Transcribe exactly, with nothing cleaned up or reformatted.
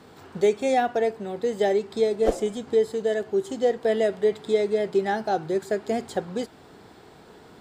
देखिए यहाँ पर एक नोटिस जारी किया गया सी जी पी एस यू द्वारा कुछ ही देर पहले अपडेट किया गया दिनांक आप देख सकते हैं छब्बीस